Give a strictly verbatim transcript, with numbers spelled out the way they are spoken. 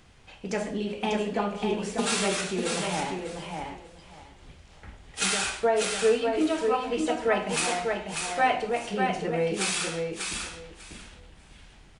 It doesn't leave any gunky or sticky residue in the hair. Just spray it through. You can just roughly separate the hair. Spray it directly into the roots.